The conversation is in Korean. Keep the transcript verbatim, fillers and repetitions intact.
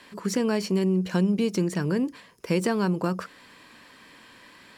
고생하시는 변비 증상은 대장암과